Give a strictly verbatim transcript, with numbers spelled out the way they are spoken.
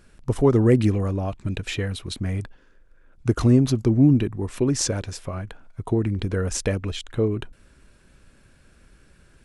Before the regular allotment of shares was made, the claims of the wounded were fully satisfied according to their established code.